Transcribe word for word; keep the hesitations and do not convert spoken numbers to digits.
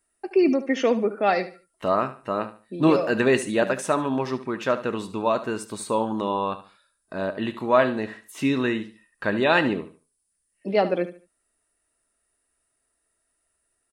Такий би пішов би хайп. Так, так. Ну, дивись, я так само можу почати роздувати стосовно е, лікувальних цілей кальянів. Я, до речі.